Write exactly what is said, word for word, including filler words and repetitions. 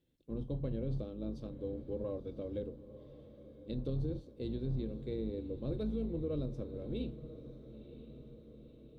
Unos compañeros estaban lanzando un borrador de tablero. Entonces ellos decidieron que lo más gracioso del mundo era lanzármelo a mí.